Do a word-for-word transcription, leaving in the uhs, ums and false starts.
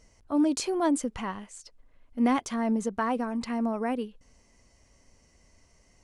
Only two months have passed, and that time is a bygone time already.